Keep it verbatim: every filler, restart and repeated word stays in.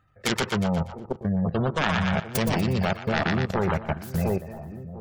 することも、もともとは全部意味があって、いい行為だったんですね。